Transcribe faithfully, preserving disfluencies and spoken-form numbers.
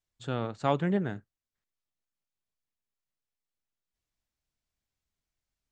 अच्छा, south Indian है।